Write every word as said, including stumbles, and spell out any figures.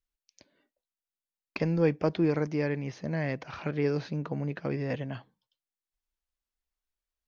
Kendu aipatu irratiaren izena eta jarri edozein komunikabiderena.